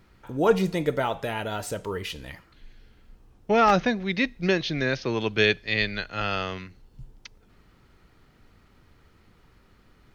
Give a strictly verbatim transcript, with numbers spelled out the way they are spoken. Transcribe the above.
What did you think about that uh, separation there? Well, I think we did mention this a little bit in um,